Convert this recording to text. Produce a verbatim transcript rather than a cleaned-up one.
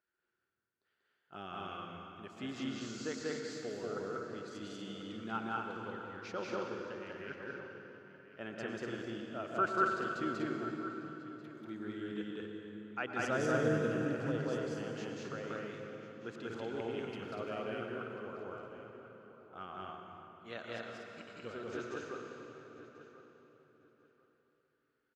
Um, in Ephesians six four, we see, do not provoke your children to anger. And in Timothy, uh, First Timothy two, we read, I desire that in every place man should pray, lifting holy hands without anger or quarreling. Um, yeah, yeah. Go ahead.